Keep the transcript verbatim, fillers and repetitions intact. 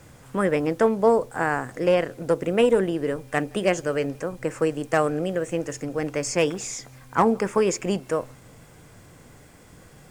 Moi ben, entón vou a ler do primeiro libro, Cantigas do Vento, que foi editado en mil novecientos cincuenta e seis, aunque foi escrito